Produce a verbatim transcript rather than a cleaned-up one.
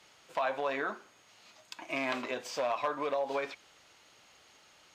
Five layer, and it's uh, hardwood all the way through.